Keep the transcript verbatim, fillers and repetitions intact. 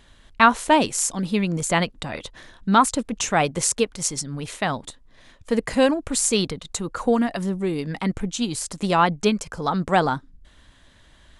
Our face, on hearing this anecdote, must have betrayed the scepticism we felt, for the Colonel proceeded to a corner of the room and produced the identical umbrella.